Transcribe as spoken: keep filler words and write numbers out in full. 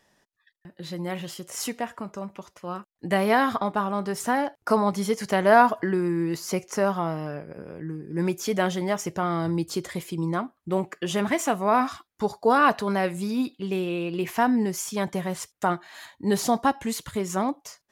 Génial, je suis super contente pour toi. D'ailleurs, en parlant de ça, comme on disait tout à l'heure, le secteur, euh, le, le métier d'ingénieur, c'est pas un métier très féminin. Donc, j'aimerais savoir pourquoi, à ton avis, les, les femmes ne s'y intéressent pas, ne sont pas plus présentes